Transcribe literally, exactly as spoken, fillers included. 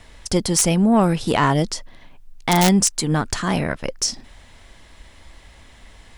To say more, he added, and do not tire of it.